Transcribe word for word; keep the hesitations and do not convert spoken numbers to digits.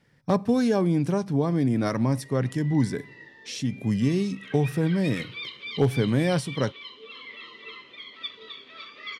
Apoi au intrat oamenii înarmați cu archebuze și cu ei o femeie, o femeie asupra